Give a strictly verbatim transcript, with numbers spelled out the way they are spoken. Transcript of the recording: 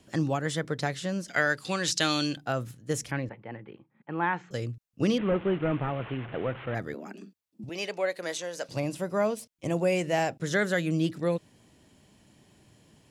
and watershed protections are a cornerstone of this county's identity. And lastly, we need locally grown policies that work for everyone. We need a Board of Commissioners that plans for growth in a way that preserves our unique rural